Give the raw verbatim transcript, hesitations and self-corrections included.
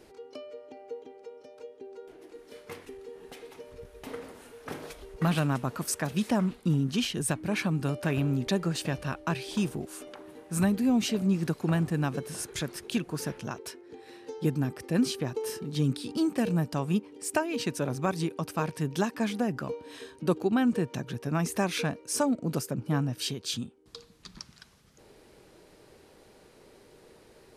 Marzena Bakowska, witam i dziś zapraszam do tajemniczego świata archiwów. Znajdują się w nich dokumenty nawet sprzed kilkuset lat. Jednak ten świat dzięki internetowi staje się coraz bardziej otwarty dla każdego. Dokumenty, także te najstarsze, są udostępniane w sieci.